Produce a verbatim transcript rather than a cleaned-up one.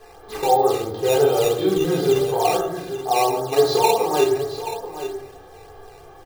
Callers in Canada do use this product. Um, myself and my